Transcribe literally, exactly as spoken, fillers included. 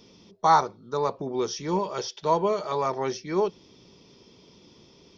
Part de la població es troba a la regió